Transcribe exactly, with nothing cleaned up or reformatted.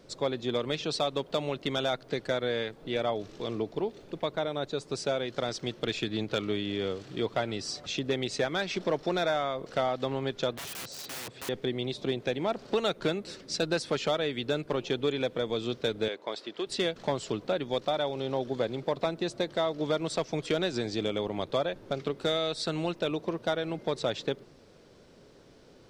colegilor mei și o să adoptăm ultimele acte care erau în lucru, după care în această seară îi transmit președintelui Iohannis și demisia mea și propunerea ca domnul Mircea să fie prim-ministru interimar până când se desfășoară evident procedurile prevăzute de Constituție, consultări, votarea unui nou guvern. Important este ca guvernul să funcționeze în zilele următoare, pentru că sunt multe lucruri care nu pot să aștepte.